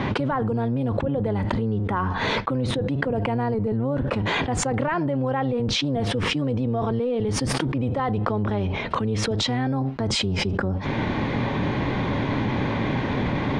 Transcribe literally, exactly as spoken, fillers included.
che valgono almeno quello della Trinità, con il suo piccolo canale dell'Ourcq, la sua grande muraglia in Cina, il suo fiume di Morlaix e le sue stupidità di Cambrai, con il suo oceano Pacifico.